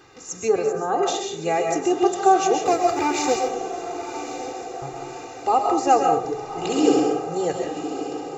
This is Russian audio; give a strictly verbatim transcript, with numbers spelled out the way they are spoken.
Сбер, знаешь, я тебе подскажу, как хорошо. Папу зовут Лил? Нет.